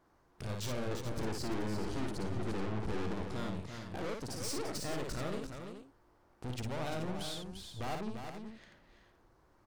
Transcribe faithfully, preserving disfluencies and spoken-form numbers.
Joe Tennessee in Houston, who did a play with Connie. I wrote this. See, I added Connie with Jamal Adams, Bobby.